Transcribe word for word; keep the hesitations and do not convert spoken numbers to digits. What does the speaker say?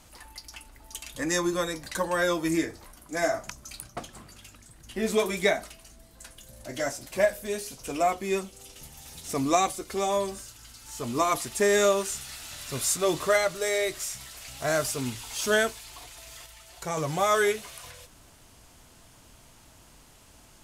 And then we're going to come right over here. Now, here's what we got. I got some catfish, some tilapia, some lobster claws, some lobster tails, some snow crab legs. I have some shrimp, calamari,